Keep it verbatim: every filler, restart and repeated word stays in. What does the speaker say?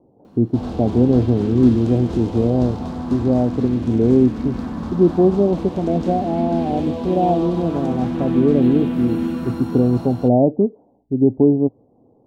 liquidificador é ruim, liga R Q G, usa creme de leite, e depois você começa a, a misturar ali, né, na assadeira ali, esse, esse creme completo, e depois você